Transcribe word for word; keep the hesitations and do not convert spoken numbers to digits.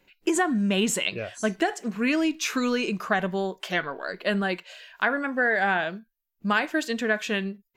is amazing. Yes. Like, that's really, truly incredible camera work. And, like, I remember uh, my first introduction